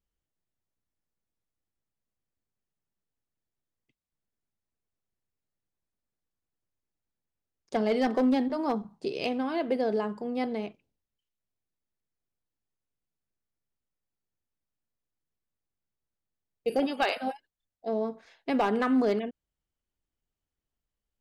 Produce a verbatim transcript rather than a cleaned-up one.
Chẳng lẽ đi làm công nhân đúng không? Chị em nói là bây giờ làm công nhân này. Chỉ có như vậy thôi. Ờ, em bảo năm mười năm.